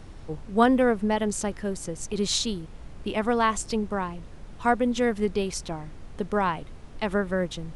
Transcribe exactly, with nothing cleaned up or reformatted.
Wonder of metempsychosis, it is she, the everlasting bride, harbinger of the day star, the bride, ever virgin.